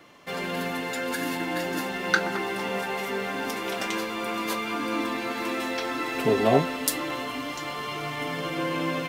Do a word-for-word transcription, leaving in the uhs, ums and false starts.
Turnam.